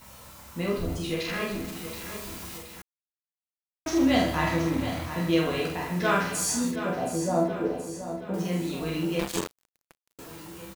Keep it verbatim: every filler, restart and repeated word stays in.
没有统计学差异。住院的发生率分别为百分之二十七和百分之二十九，风险比为零点九。